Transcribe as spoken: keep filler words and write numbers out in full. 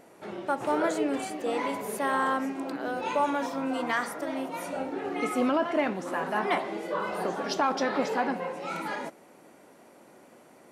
Pa pomaže mi učiteljica, pomažu mi nastavnici. Jesi imala tremu sada? Ne. Super. Šta očekuješ sada?